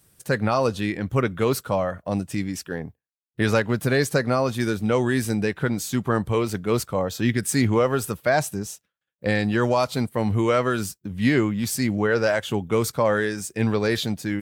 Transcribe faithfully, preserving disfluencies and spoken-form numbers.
technology and put a ghost car on the T V screen. He was like, with today's technology, there's no reason they couldn't superimpose a ghost car. So you could see whoever's the fastest, and you're watching from whoever's view, you see where the actual ghost car is in relation to